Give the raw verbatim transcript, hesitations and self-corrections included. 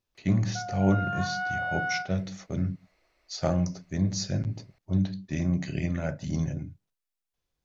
Kingstown ist die Hauptstadt von Sankt Vincent und den Grenadinen.